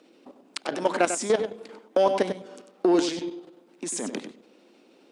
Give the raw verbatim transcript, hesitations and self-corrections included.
A democracia, ontem, hoje e sempre.